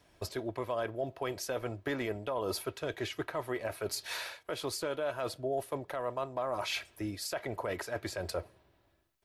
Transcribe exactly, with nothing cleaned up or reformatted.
It will provide one point seven billion dollars for Turkish recovery efforts. Rachel Sturder has more from Kahramanmaraş, the second quake's epicenter.